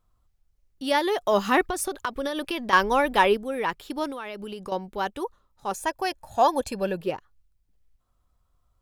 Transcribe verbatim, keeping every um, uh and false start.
ইয়ালৈ অহাৰ পাছত আপোনালোকে ডাঙৰ গাড়ীবোৰ ৰাখিব নোৱাৰে বুলি গম পোৱাটো সঁচাকৈয়ে খং উঠিবলগীয়া।